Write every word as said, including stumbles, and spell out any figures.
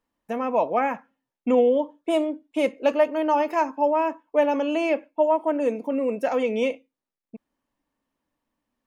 จะมาบอกว่าหนูพิมพ์ผิดเล็กๆน้อยๆค่ะเพราะว่าเวลามันรีบเพราะว่าคนอื่นคนอื่นจะเอาอย่างงี้